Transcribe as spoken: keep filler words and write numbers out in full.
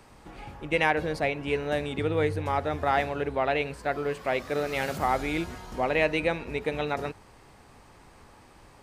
Indian ആരോസിന് sign ചെയ്യുന്നത് ഇരുപത് വയസ്സ് മാത്രം പ്രായമുള്ളൊരു വളരെ യങ്സ്റ്റർ ആയിട്ടുള്ളൊരു സ്ട്രൈക്കർ തന്നെയാണ്. ഭാവിയിൽ വളരെയധികം നീക്കങ്ങൾ നടന്ന